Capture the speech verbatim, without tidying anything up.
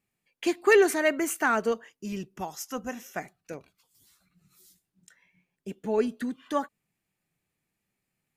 che quello sarebbe stato il posto perfetto. E poi tutto